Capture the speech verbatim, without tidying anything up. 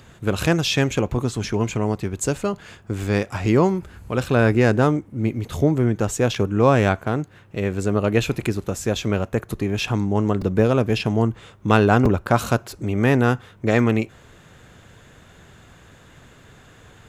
ולכן השם של הפודקאסט הוא שיעורים שלא למדתי בבית ספר, והיום הולך להגיע אדם מתחום ומתעשייה שעוד לא היה כאן, וזה מרגש אותי כי זו תעשייה שמרתקת אותי, ויש המון מה לדבר עליה, ויש המון מה לנו לקחת ממנה, גם אם אני...